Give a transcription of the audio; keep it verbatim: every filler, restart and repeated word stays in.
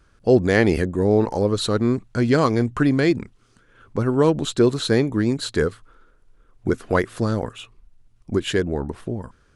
Old Nanny had grown all of a sudden a young and pretty maiden, but her robe was still the same green stiff with white flowers, which she had worn before.